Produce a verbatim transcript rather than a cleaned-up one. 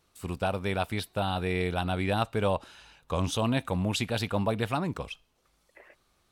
disfrutar de la fiesta de la Navidad, pero con sones, con músicas y con bailes flamencos.